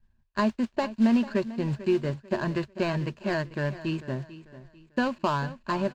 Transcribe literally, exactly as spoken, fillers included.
I suspect many Christians do this to understand the character of Jesus. So far, I have